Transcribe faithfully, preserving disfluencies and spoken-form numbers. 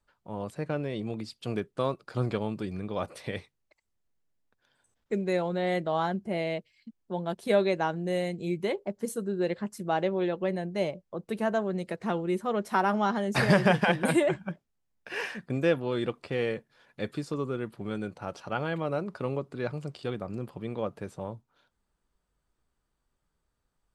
어, 세간의 이목이 집중됐던 그런 경험도 있는 것 같아. 근데 오늘 너한테 뭔가 기억에 남는 일들, 에피소드들을 같이 말해보려고 했는데 어떻게 하다 보니까 다 우리 서로 자랑만 하는 시간이 됐길래. 근데 뭐 이렇게 에피소드들을 보면은 다 자랑할 만한 그런 것들이 항상 기억에 남는 법인 것 같아서